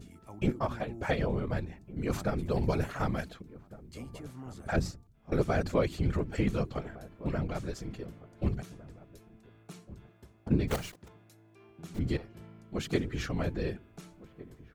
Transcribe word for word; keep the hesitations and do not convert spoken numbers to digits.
این آخرین پیام منه. میفتم دنبال همتون. پس حالا باید وایکینگ رو پیدا کنم، اونم قبل از اینکه اون نگاش میگه مشکلی پیش اومده،